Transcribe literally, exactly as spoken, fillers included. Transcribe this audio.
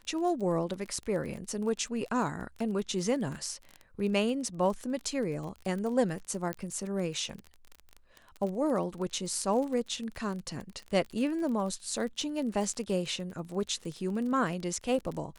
actual world of experience in which we are and which is in us remains both the material and the limits of our consideration. A world which is so rich in content that even the most searching investigation of which the human mind is capable